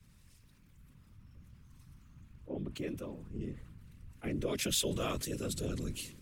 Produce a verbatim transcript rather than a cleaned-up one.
Onbekend al hier. Een Duitse soldaat, ja, dat is duidelijk.